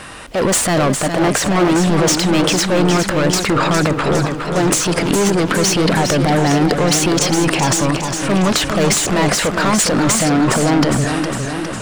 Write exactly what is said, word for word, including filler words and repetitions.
It was settled that the next morning he was to make his way northwards through Hartlepool, whence he could easily proceed either by land or sea to Newcastle, from which place Max were constantly sailing to London.